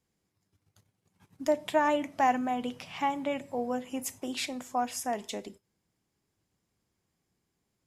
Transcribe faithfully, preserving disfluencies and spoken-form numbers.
The tried paramedic handed over his patient for surgery.